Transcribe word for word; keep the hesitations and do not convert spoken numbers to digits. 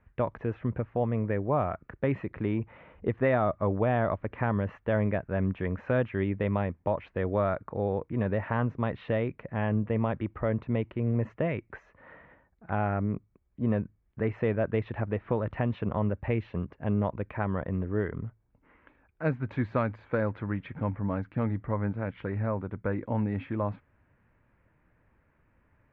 doctors from performing their work. Basically, if they are aware of a camera staring at them during surgery, they might botch their work, or, you know, their hands might shake and they might be prone to making mistakes. Um, you know, they say that they should have their full attention on the patient and not the camera in the room. As the two sides failed to reach a compromise, Gyeonggi Province actually held a debate on the issue last